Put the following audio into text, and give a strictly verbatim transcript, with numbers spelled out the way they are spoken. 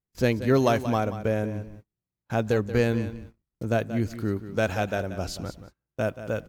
think your life might have been had there been that youth group that had that investment, that that